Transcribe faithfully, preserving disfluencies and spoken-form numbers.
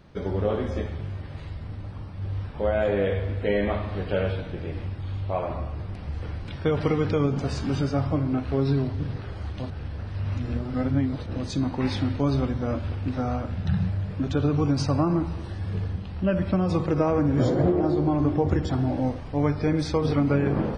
Bogorodici, koja je tema večerašnje tribine. Hvala vam. Evo prvo to da, da se zahvalim na pozivu vrednim ocima koji su me pozvali da, da večera da budem sa vama. Ne bih to nazvao predavanje, više bih nazvao malo da popričamo o ovoj temi s obzirom da je